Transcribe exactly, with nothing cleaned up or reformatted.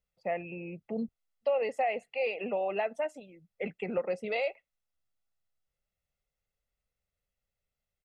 O sea, el punto de esa es que lo lanzas y el que lo recibe